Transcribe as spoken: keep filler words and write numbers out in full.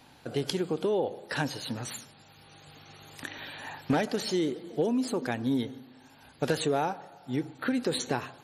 できることを感謝します。毎年大晦日に私はゆっくりとした